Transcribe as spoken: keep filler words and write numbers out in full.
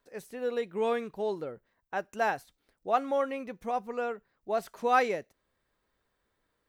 steadily growing colder. At last, one morning the propeller was quiet.